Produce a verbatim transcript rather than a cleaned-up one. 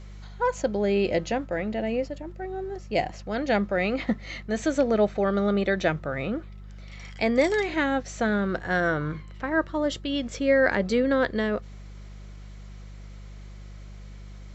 possibly a jump ring. Did I use a jump ring on this? Yes, one jump ring. This is a little four millimeter jump ring. And then I have some um, fire polish beads here. I do not know.